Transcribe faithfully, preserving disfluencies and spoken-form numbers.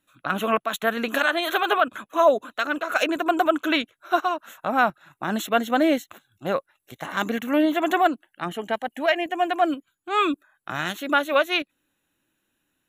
Langsung lepas dari lingkaran ini teman-teman. Wow, tangan kakak ini teman-teman geli. Ah, manis manis manis. Ayo kita ambil dulu nih teman-teman. Langsung dapat dua ini teman-teman. Hmm, masih masih masih.